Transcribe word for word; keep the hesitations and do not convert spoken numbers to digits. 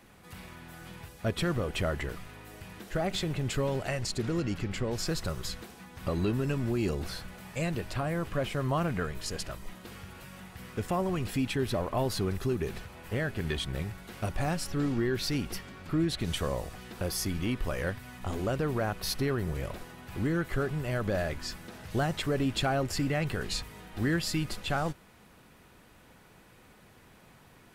a turbocharger, traction control and stability control systems, aluminum wheels, and a tire pressure monitoring system. The following features are also included: air conditioning, a pass-through rear seat, cruise control, a C D player, a leather-wrapped steering wheel, rear curtain airbags, latch-ready child seat anchors, rear seat child